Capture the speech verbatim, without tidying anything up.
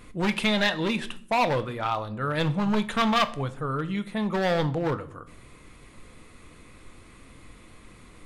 We can at least follow the islander, and when we come up with her, you can go on board of her.